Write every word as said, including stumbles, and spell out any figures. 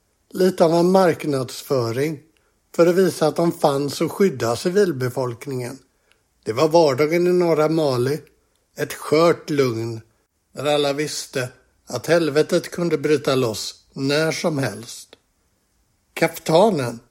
Lite av en marknadsföring för att visa att de fanns och skydda civilbefolkningen. Det var vardagen i norra Mali. Ett skört lugn där alla visste att helvetet kunde bryta loss när som helst. Kaftanen